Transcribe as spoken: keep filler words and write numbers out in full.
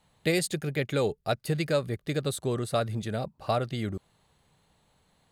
Test క్రికెట్లో అత్యధిక వ్యక్తిగత స్కోరు సాధించిన భారతీయుడు.